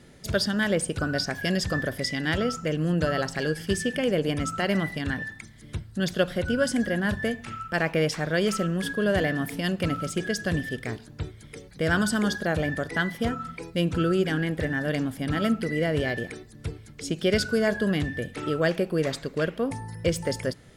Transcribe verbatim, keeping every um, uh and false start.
Personales y conversaciones con profesionales del mundo de la salud física y del bienestar emocional. Nuestro objetivo es entrenarte para que desarrolles el músculo de la emoción que necesites tonificar. Te vamos a mostrar la importancia de incluir a un entrenador emocional en tu vida diaria. Si quieres cuidar tu mente igual que cuidas tu cuerpo, este es tu